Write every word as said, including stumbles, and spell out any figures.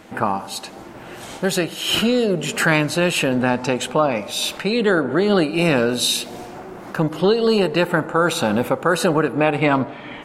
Pentecost. There's a huge transition that takes place. Peter really is completely a different person. If a person would have met him